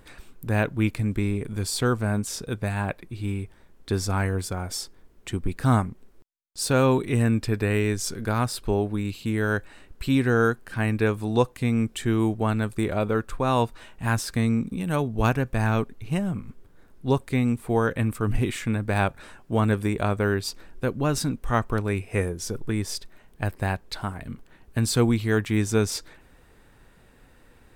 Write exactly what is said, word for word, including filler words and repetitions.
that we can be the servants that he desires us to become. So in today's gospel, we hear Peter kind of looking to one of the other twelve, asking, you know, what about him? Looking for information about one of the others that wasn't properly his, at least at that time. And so we hear Jesus